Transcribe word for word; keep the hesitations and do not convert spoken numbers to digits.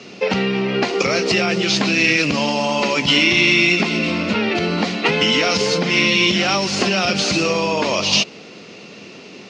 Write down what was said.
Протянешь ты ноги, я смеялся все.